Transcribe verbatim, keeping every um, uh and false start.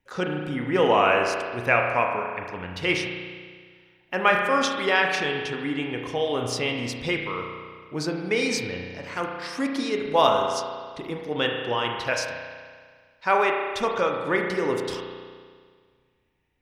couldn't be realized without proper implementation. And my first reaction to reading Nicole and Sandy's paper was amazement at how tricky it was to implement blind testing, how it took a great deal of time